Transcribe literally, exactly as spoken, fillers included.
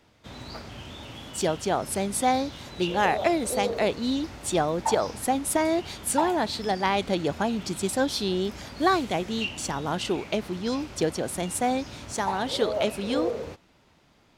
九九三三零二二三二一九九三三。此外，老师的 Light 也欢迎直接搜寻 Light 的 I D 小老鼠 F U 九九三三，小老鼠 F U。